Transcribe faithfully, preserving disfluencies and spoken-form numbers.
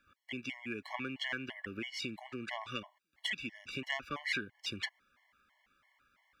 并订阅 Common Gender 的微信公众账号，具体的添加方式请查。